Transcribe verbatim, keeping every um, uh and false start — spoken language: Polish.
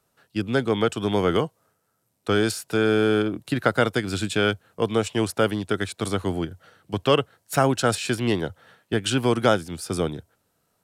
jednego meczu domowego to jest y, kilka kartek w zeszycie odnośnie ustawień i tego, jak się Tor zachowuje. Bo Tor cały czas się zmienia. Jak żywy organizm w sezonie.